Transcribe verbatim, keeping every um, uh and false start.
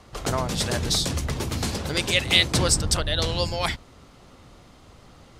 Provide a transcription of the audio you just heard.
I don't understand this. Let me get into the tornado a little more.